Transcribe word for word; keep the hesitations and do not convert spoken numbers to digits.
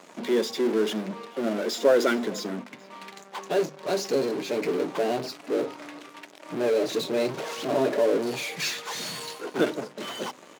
P S two version, uh, as far as I'm concerned. I, I still think Shank would look fast, but maybe that's just me. I like orange.